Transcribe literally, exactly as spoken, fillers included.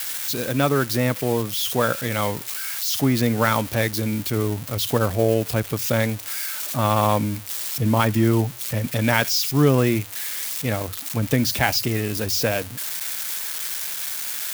It's another example of square, you know, squeezing round pegs into a square hole type of thing, um, in my view. And, and that's really, you know, when things cascaded, as I said.